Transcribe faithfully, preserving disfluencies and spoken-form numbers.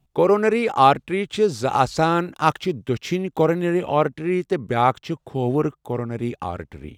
Coronary artery چھِ زٕ آسان، اَکھ چھِ دۆچھِنی کورونری آرٹری تہٕ بیٛاکھ چھِ کھووُر کورونری آرٹری۔